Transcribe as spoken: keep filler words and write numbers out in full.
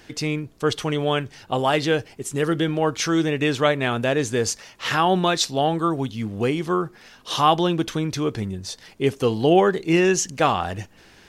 eighteen, verse twenty-one, Elijah, it's never been more true than it is right now, and that is this: how much longer will you waver, hobbling between two opinions? If the Lord is God,